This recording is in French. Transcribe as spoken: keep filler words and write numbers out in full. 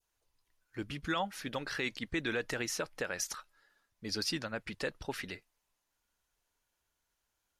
Le biplan fut donc rééquipé de l'atterrisseur terrestre, mais aussi d'un appuie-tête profilé.